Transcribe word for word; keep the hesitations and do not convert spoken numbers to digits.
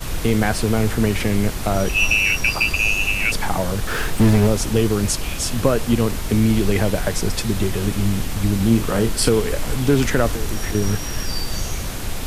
a massive amount of information, uh, it's power, using less labor and space, but you don't immediately have access to the data that you, you would need, right? So there's a trade-off there if you're